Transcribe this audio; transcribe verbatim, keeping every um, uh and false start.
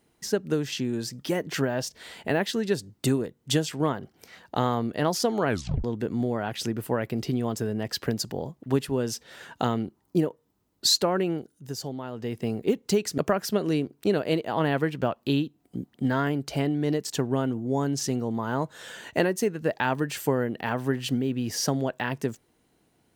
up those shoes, get dressed, and actually just do it. Just run. Um, and I'll summarize a little bit more, actually, before I continue on to the next principle, which was, um, you know, starting this whole mile a day thing. It takes approximately, you know, on average, about eight, nine, ten minutes to run one single mile. And I'd say that the average for an average, maybe somewhat active